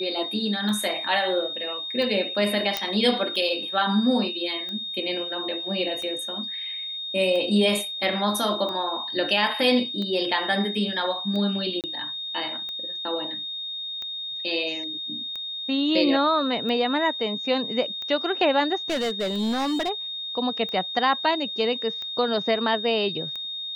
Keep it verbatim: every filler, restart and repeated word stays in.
latino, no sé, ahora dudo, pero creo que puede ser que hayan ido porque les va muy bien, tienen un nombre muy gracioso, eh, y es hermoso como lo que hacen y el cantante tiene una voz muy, muy linda, además, eso está bueno. Eh, Sí, pero no, me, me llama la atención. De- Yo creo que hay bandas que desde el nombre como que te atrapan y quieren que s- conocer más de ellos.